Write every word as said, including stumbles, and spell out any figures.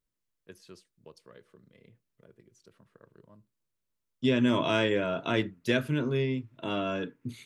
It's just what's right for me, but I think it's different for everyone. Yeah, no, I uh, I definitely uh,